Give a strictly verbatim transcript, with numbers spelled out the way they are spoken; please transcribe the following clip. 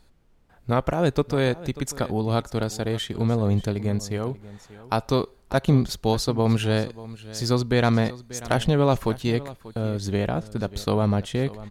No a práve toto je typická úloha, ktorá sa rieši umelou inteligenciou, a to takým spôsobom, že si zozbierame strašne veľa fotiek e, zvierat, teda psov a mačiek,